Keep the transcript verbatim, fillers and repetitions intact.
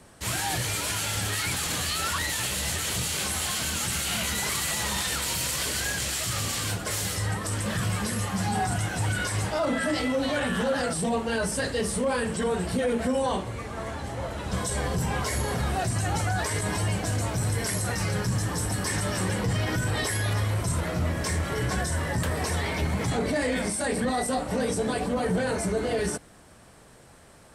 Okay, we're ready for the next one now. Set this round, join the queue, come on. Okay, if the stage lights up, please, and make your way round to the nearest